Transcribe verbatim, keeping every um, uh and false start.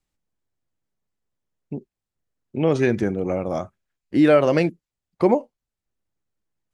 No, sí entiendo, la verdad. Y la verdad me... ¿Cómo?